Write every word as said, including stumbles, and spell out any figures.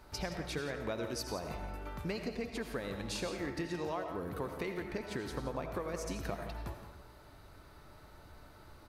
Temperature and weather display. Make a picture frame and show your digital artwork or favorite pictures from a micro S D card.